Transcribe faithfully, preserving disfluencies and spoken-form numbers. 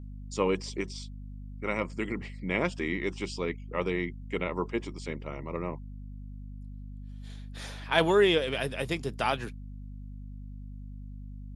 So it's it's gonna have they're gonna be nasty. It's just like, are they gonna ever pitch at the same time? I don't know. I worry. I, I think the Dodgers